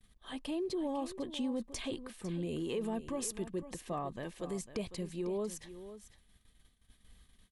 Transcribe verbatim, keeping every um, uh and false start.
I came to I ask came what to you ask would what take you would from take me if I prospered with the Father for this debt of yours.